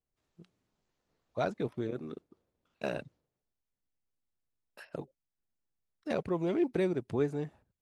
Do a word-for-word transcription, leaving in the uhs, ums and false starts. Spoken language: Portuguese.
Quase que eu fui. Eu não- É, é, o é, o problema é emprego depois, né?